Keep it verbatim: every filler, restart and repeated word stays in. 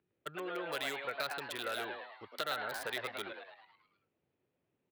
కర్నూలు మరియు ప్రకాశం జిల్లాలు ఉత్తరాన సరిహద్దులు.